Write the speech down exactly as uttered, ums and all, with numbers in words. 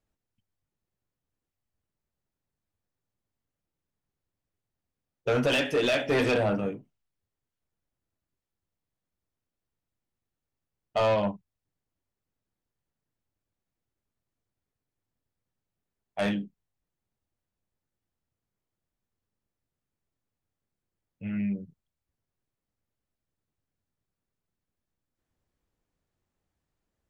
طب انت لعبت لعبت ايه غيرها طيب؟ اه. حلو. امم.